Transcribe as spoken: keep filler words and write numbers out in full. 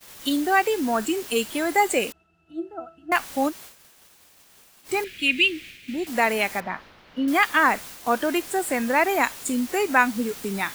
ᱤᱧ ᱫᱚ ᱟᱹᱰᱤ ᱢᱚᱡᱤᱧ ᱟᱹᱭᱠᱟᱹᱣᱮᱫᱟ ᱡᱮ ᱤᱧ ᱫᱚ ᱤᱧᱟᱹᱜ ᱯᱷᱳᱱ ᱢᱤᱫᱴᱮᱱ ᱠᱮᱵᱤᱧ ᱵᱩᱠ ᱫᱟᱲᱮ ᱟᱠᱟᱫᱟ ᱾ ᱤᱧᱟᱹᱜ ᱟᱨ ᱚᱴᱳ ᱨᱤᱠᱥᱟ ᱥᱮᱸᱫᱽᱨᱟ ᱨᱮᱭᱟᱜ ᱪᱤᱱᱛᱟᱹᱭ ᱵᱟᱝ ᱦᱩᱭᱩᱜ ᱛᱤᱧᱟ ᱾